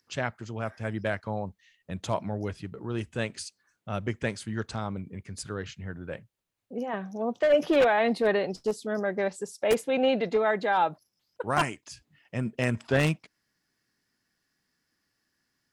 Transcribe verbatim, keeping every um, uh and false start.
chapters, we'll have to have you back on and talk more with you. But really, thanks. Uh, big thanks for your time and, and consideration here today. Yeah. Well, thank you. I enjoyed it. And just remember, give us the space we need to do our job. Right. And, and thank